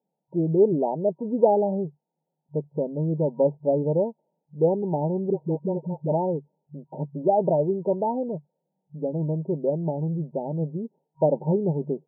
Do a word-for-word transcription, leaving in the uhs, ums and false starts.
केॾो लानत जी ॻाल्हि आहे त चेन्नई जा बस ड्राइवर ॿियनि माण्हुनि जे सेफ़टीअ खां सवाइ घटिया ड्राइविंग कंदा आहिनि, ॼण उन्हनि खे ॿियनि माण्हुनि जी जान जी परवाह ई न हुजे।